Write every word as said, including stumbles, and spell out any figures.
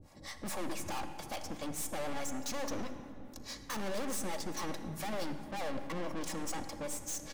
Before we start effectively sterilising children, Anna Leaderson and her team found very, very angry transactivists